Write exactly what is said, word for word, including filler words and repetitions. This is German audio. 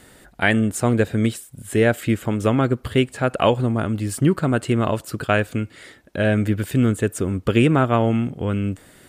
Ein Song, der für mich sehr viel vom Sommer geprägt hat, auch nochmal um dieses Newcomer-Thema aufzugreifen. Ähm, wir befinden uns jetzt so im Bremer Raum und